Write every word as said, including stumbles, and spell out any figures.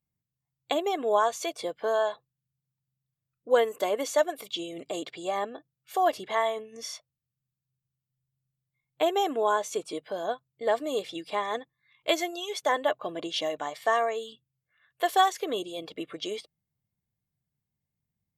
Aimez-moi s'il te plaît. Wednesday the seventh of June, eight p m, forty pounds. Aimez-moi s'il te plaît, Love Me If You Can, is a new stand-up comedy show by Farry, the first comedian to be produced